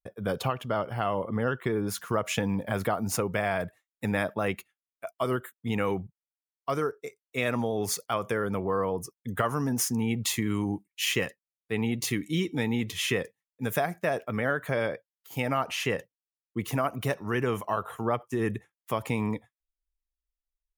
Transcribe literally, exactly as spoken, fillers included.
that talked about how America's corruption has gotten so bad, and that like other, you know, other animals out there in the world, governments need to shit. They need to eat and they need to shit. And the fact that America cannot shit, we cannot get rid of our corrupted fucking